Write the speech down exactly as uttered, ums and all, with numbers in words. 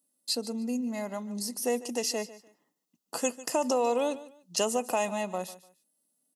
Yaşadım bilmiyorum. Müzik zevki de şey kırka doğru caza kaymaya baş.